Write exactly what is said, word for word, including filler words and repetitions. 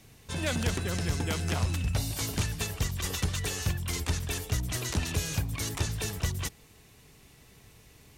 Nhâm nhâm nhâm nhâm nhâm nhâm.